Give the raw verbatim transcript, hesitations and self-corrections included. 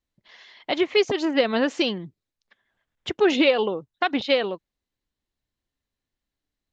É difícil dizer, mas assim, tipo gelo. Sabe gelo?